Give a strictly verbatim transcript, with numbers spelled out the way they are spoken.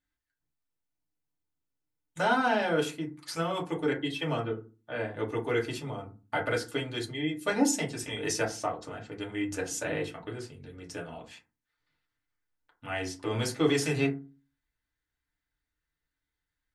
Não, é, eu acho que. Senão eu procuro aqui e te mando. É, eu procuro aqui e te mando. Aí parece que foi em dois mil. e- Foi recente, assim, esse assalto, né? Foi em dois mil e dezessete, uma coisa assim, dois mil e dezenove. Mas pelo menos que eu vi, assim, de-